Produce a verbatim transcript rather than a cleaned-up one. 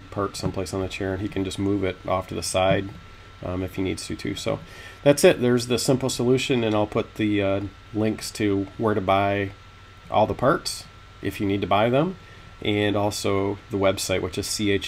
part someplace on the chair, and he can just move it off to the side um, if he needs to too. So that's it. There's the simple solution, and I'll put the uh, links to where to buy all the parts if you need to buy them, and also the website, which is C H